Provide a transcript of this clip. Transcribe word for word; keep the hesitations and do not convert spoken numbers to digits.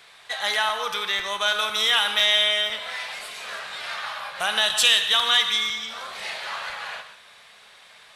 Aya Utu de Gobalomiame Panachet, young like